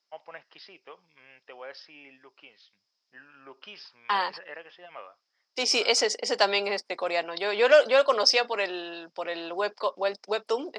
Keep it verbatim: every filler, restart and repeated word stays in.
vamos a poner exquisito, te voy a decir Lukism. Lukism, ah. ¿era que se llamaba? Sí, sí, ese, ese también es este coreano. Yo, yo, lo, yo lo conocía por el, por el web, web, webtoon,